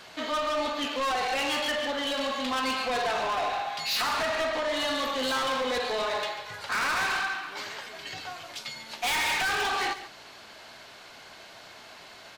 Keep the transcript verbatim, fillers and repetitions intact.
গর্ভবতী কয়, প্যাঙেতে পড়িলে মতি মানিক পয়দা হয়, সাপেতে পড়িলে মতি লাল বলে কয়। আর একটা মতি